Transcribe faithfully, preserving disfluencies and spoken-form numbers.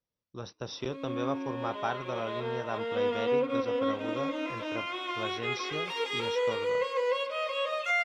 L'estació també va formar part de la línia d'ample ibèric desapareguda entre Plasència i Astorga.